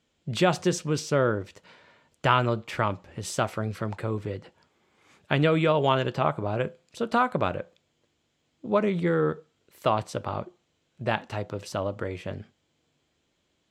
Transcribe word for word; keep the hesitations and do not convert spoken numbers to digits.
Justice was served. Donald Trump is suffering from COVID. I know y'all wanted to talk about it, so talk about it. What are your thoughts about that type of celebration?